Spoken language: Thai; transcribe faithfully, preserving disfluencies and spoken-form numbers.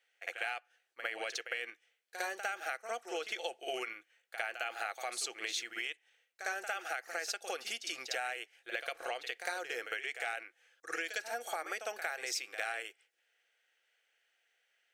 นะครับไม่ว่าจะเป็นการตามหาครอบครัวที่อบอุ่นการตามหาความสุขในชีวิตการตามหาใครสักคนที่จริงใจและก็พร้อมจะก้าวเดินไปด้วยกันหรือกระทั่งความไม่ต้องการในสิ่งใด